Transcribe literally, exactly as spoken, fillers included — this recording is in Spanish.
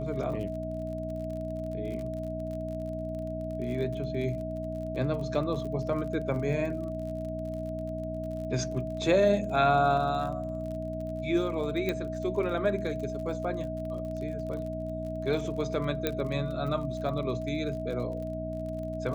ese lado. Sí. Sí. Sí, de hecho sí. Y anda buscando supuestamente también. Escuché a Guido Rodríguez, el que estuvo con el América y que se fue a España. No, sí, de España. Que supuestamente también andan buscando a los Tigres, pero se,